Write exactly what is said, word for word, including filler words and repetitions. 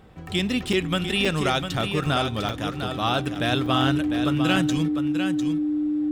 ਕੇਂਦਰੀ ਖੇਡ ਮੰਤਰੀ ਅਨੁਰਾਗ ਠਾਕੁਰ ਨਾਲ ਮੁਲਾਕਾਤ ਤੋਂ ਬਾਅਦ ਪਹਿਲਵਾਨ ਪੰਦਰਾਂ ਜੂਨ ਪੰਦਰਾਂ ਜੂਨ